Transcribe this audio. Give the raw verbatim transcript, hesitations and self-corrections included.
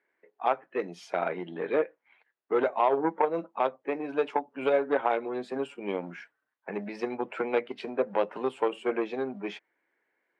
Akdeniz sahilleri böyle Avrupa'nın Akdeniz'le çok güzel bir harmonisini sunuyormuş. Hani bizim bu tırnak içinde batılı sosyolojinin dışı